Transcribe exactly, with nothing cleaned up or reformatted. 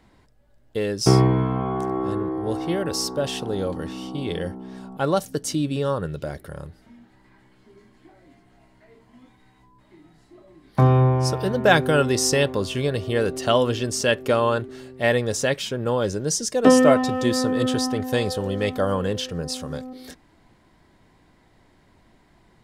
is, and we'll hear it especially over here, I left the T V on in the background. So in the background of these samples, you're going to hear the television set going, adding this extra noise, and this is going to start to do some interesting things when we make our own instruments from it.